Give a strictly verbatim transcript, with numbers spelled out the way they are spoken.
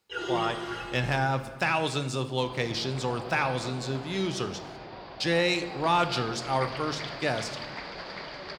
and have thousands of locations or thousands of users. Jay Rogers, our first guest.